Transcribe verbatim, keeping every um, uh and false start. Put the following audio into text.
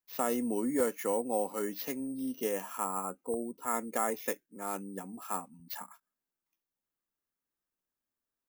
細妹約咗我去青衣嘅下高灘街食晏飲下午茶。